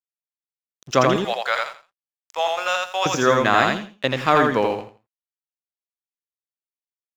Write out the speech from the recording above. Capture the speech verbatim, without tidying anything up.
Johnny Walker, Formula four zero nine, and Haribo.